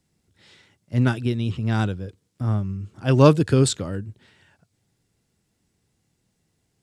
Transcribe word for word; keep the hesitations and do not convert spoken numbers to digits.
and not get anything out of it. Um, I love the Coast Guard.